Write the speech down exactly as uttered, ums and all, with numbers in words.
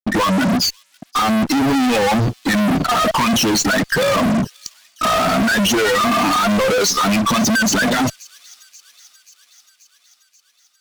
employment, and even more in uh, countries like um, uh, Nigeria and others, and in continents like Africa.